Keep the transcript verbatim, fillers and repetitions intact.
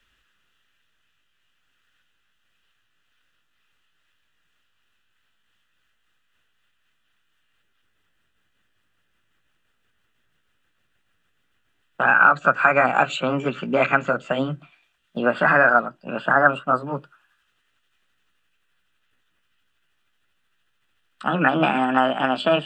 فأبسط حاجة قفشة ينزل في الدقيقة خمسة وتسعين، يبقى في حاجة غلط، يبقى في حاجة مش مظبوطة. أي مع إن أنا أنا شايف